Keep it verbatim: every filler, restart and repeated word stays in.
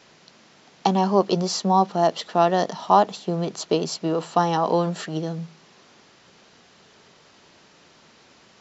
and I hope in this small perhaps crowded hot humid space we will find our own freedom